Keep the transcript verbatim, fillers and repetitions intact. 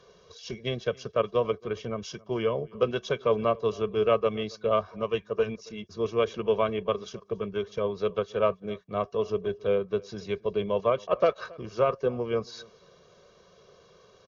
rozstrzygnięcia przetargowe, które się nam szykują. Będę czekał na to, żeby Rada Miejska nowej kadencji złożyła ślubowanie. Bardzo szybko będę chciał zebrać radnych na to, żeby te decyzje podejmować. A tak już żartem mówiąc,